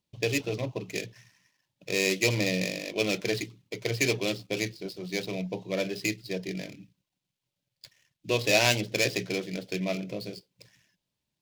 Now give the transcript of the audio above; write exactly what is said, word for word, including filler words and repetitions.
perritos, ¿no? Porque eh, yo me, bueno, he, creci, he crecido con esos perritos, esos ya son un poco grandecitos, ya tienen doce años, trece creo, si no estoy mal. Entonces,